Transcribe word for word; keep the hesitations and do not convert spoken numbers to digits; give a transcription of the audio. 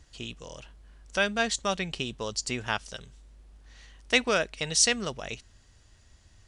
keyboard, though most modern keyboards do have them. They work in a similar way